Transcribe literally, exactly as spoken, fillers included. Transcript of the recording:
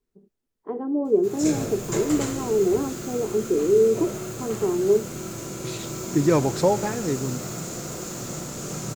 Anh có mua những cái thực phẩm bên ngoài nữa không? Hay là anh chỉ thích hoàn toàn luôn? Bây giờ một số cái thì mình